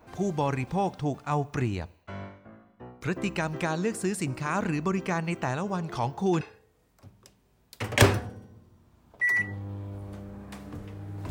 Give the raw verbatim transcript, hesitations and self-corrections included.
ผู้บริโภคถูกเอาเปรียบพฤติกรรมการเลือกซื้อสินค้าหรือบริการในแต่ละวันของคุณ